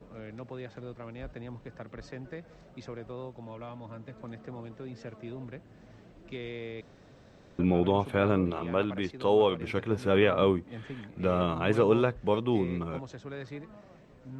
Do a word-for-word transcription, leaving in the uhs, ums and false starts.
Eh, no podía ser de otra manera, teníamos que estar presentes y sobre todo, como hablábamos antes, con este momento de incertidumbre que الموضوع فعلا عمال بيتطور بشكل سريع قوي. ده عايز اقول لك برضو ان